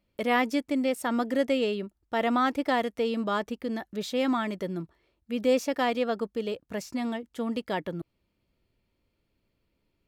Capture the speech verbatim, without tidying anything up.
രാജ്യത്തിന്റെ സമഗ്രതയെയും പരമാധികാരത്തെയും ബാധിക്കുന്ന വിഷയമാണിതെന്നും വിദേശകാര്യ വകുപ്പിലെ പ്രശ്നങ്ങൾ ചൂണ്ടിക്കാട്ടുന്നു